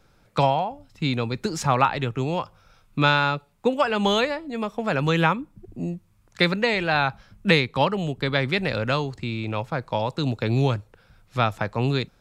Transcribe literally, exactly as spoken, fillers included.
có thì nó mới tự xào lại được, đúng không ạ? Mà cũng gọi là mới ấy, nhưng mà không phải là mới lắm. Cái vấn đề là để có được một cái bài viết này ở đâu thì nó phải có từ một cái nguồn và phải có người